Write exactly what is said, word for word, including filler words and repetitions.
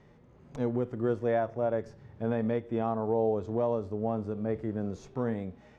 with the Grizzly Athletics, and they make the honor roll, as well as the ones that make it in the spring.